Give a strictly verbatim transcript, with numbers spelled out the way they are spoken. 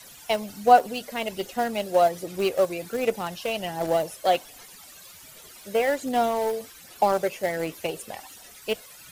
And what we kind of determined was, we or we agreed upon, Shane and I, was, like, there's no arbitrary face mask. It